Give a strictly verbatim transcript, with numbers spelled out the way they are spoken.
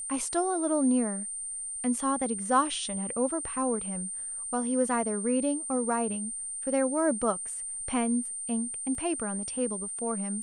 I stole a little nearer and saw that exhaustion had overpowered him while he was either reading or writing, for there were books, pens, ink, and paper on the table before him.